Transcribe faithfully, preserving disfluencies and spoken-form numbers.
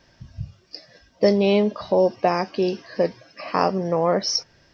The name "Coldbackie" could have Norse